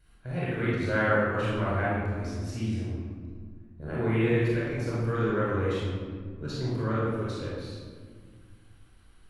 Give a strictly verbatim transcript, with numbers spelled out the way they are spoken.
I had a great desire to worship my happy place in season, and I waited, expecting some further revelation, listening for other footsteps.